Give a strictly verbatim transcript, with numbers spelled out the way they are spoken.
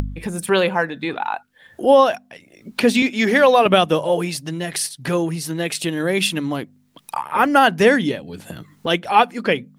because it's really hard to do that. Well, because you, you hear a lot about the, oh, he's the next GOAT, he's the next generation. I'm like, I'm not there yet with him. Like, I, okay,